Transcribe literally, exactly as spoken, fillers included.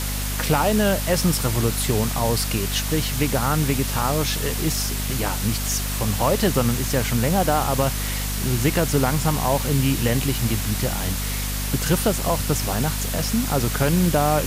kleine Essensrevolution ausgeht, sprich vegan, vegetarisch, ist ja nichts von heute, sondern ist ja schon länger da, aber sickert so langsam auch in die ländlichen Gebiete ein. Betrifft das auch das Weihnachtsessen? Also können da